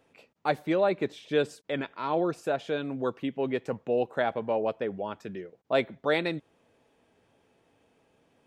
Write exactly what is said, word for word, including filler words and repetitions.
I feel like it's just an hour session where people get to bull crap about what they want to do. Like, Brandon,